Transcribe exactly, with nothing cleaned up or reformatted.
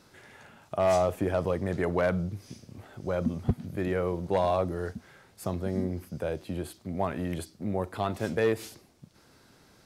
Uh, if you have like maybe a web web video blog or something that you just want, you just more content based,